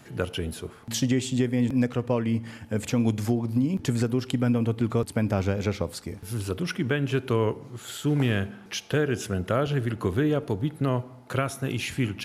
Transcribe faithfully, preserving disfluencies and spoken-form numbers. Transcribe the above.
darczyńców. trzydzieści dziewięć nekropolii w ciągu dwóch dni. Czy w Zaduszki będą to tylko cmentarze rzeszowskie? W Zaduszki będzie to w sumie cztery cmentarze: Wilkowyja, Pobitno, Krasne i Świlcze.